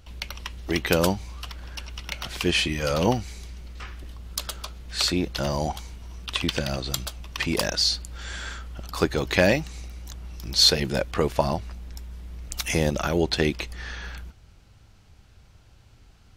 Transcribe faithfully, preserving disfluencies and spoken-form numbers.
Rico Officio C L two thousand P S. Uh, click OK and save that profile, and I will take